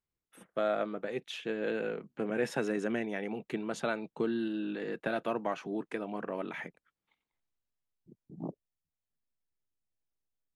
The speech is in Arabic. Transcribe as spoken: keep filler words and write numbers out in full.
فما بقتش آه، بمارسها زي زمان، يعني ممكن مثلا كل تلات أربع شهور كده مرة ولا حاجة.